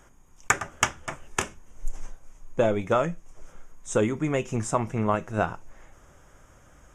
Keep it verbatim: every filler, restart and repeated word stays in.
There we go. So you'll be making something like that.